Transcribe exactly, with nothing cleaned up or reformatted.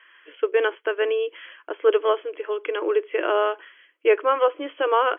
sobě nastavený a sledovala jsem ty holky na ulici a jak mám vlastně sama